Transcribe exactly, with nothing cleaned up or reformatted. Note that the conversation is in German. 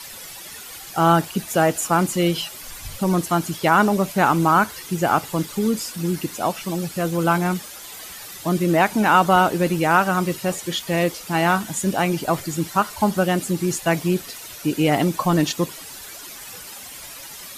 Äh, gibt seit zwanzig, fünfundzwanzig Jahren ungefähr am Markt, diese Art von Tools. Louis gibt's auch schon ungefähr so lange. Und wir merken aber, über die Jahre haben wir festgestellt, naja, es sind eigentlich auf diesen Fachkonferenzen, die es da gibt, die E R M-Con in Stuttgart,